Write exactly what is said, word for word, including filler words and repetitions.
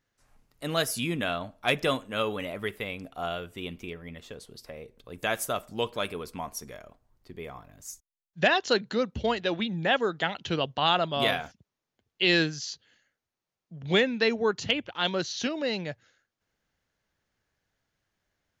unless you know, I don't know when everything of the Empty Arena shows was taped. Like, that stuff looked like it was months ago, to be honest. That's a good point that we never got to the bottom of. Yeah. Is when they were taped. I'm assuming